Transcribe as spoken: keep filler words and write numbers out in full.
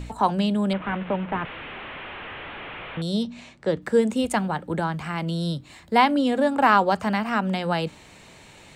ของเมนูในความทรงจำนี้เกิดขึ้นที่จังหวัดอุดรธานีและมีเรื่องราววัฒนธรรมในวัย